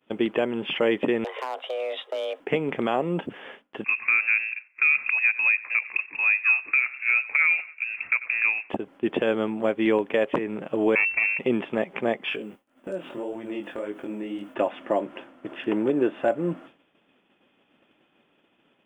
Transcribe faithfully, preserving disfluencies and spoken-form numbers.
I'll be demonstrating how to use the ping command to, to determine whether you're getting a working internet connection. First of all, we need to open the DOS prompt, which in Windows seven